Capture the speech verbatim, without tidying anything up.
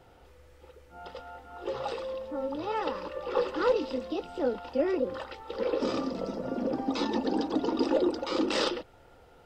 Clara, how did you get so dirty?